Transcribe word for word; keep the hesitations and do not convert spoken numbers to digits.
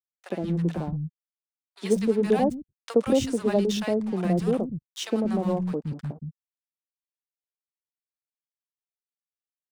стороне Петра. Если выбирать, то проще завалить шайку мародеров, чем одного охотника.